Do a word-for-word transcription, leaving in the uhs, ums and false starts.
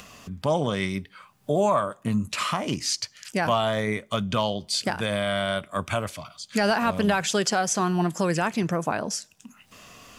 bullied or enticed yeah. by adults yeah. that are pedophiles. Yeah, that happened um, actually to us on one of Chloe's acting profiles.